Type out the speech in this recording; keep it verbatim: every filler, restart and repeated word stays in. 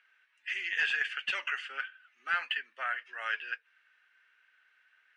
He is a photographer, mountain bike rider,